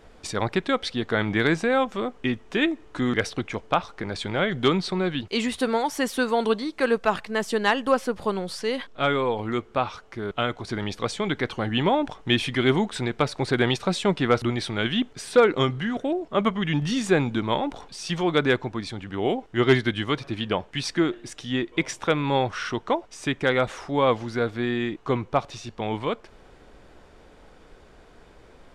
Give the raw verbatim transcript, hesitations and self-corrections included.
Ces enquêteurs, parce qu'il y a quand même des réserves, étaient que la structure parc national donne son avis. Et justement, c'est ce vendredi que le parc national doit se prononcer. Alors, le parc a un conseil d'administration de quatre-vingt-huit membres, mais figurez-vous que ce n'est pas ce conseil d'administration qui va donner son avis. Seul un bureau, un peu plus d'une dizaine de membres. Si vous regardez la composition du bureau, le résultat du vote est évident. Puisque ce qui est extrêmement choquant, c'est qu'à la fois vous avez comme participant au vote